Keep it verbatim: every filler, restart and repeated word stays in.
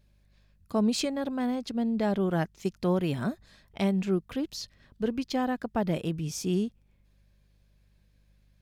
Komisioner Manajemen Darurat Victoria, Andrew Cripps, berbicara kepada A B C